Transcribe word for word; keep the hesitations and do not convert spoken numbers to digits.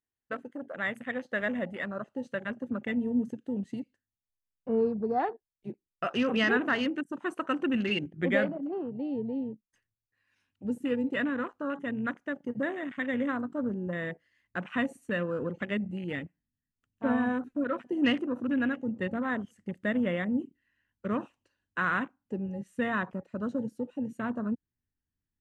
ده فكرة أنا عايزة حاجة أشتغلها دي، أنا رُحت اشتغلت في مكان يوم وسِبته ومشيت. إيه بجد؟ ي أ يو طب يعني أنا ليه؟ اتعيّنت الصبح استقلت بالليل، إيه ده، إيه ده، بجد. ليه، ليه، ليه؟ بُصّي يا بنتي أنا رُحت هو كان مكتب كده حاجة ليها علاقة بالأبحاث و والحاجات دي يعني. ف آه. فرُحت هناك المفروض إن أنا كنت تبع السكرتارية يعني، رُحت قعدت من الساعة كانت حداشر الصبح للساعة تمانية